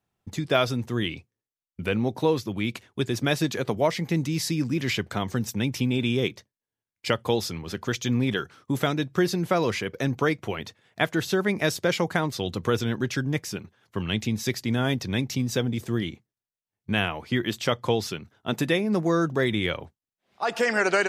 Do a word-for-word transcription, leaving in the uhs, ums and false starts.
in two thousand three. Then we'll close the week with his message at the Washington, D C Leadership Conference nineteen eighty-eight. Chuck Colson was a Christian leader who founded Prison Fellowship and Breakpoint after serving as special counsel to President Richard Nixon from nineteen sixty-nine to nineteen seventy-three. Now, here is Chuck Colson on Today in the Word Radio. I came here today